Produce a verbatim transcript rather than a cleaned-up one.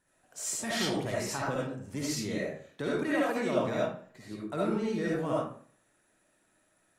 special place happen this year. Don't put it off any longer, because you only live once.